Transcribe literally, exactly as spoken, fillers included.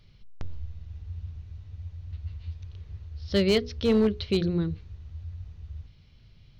советские мультфильмы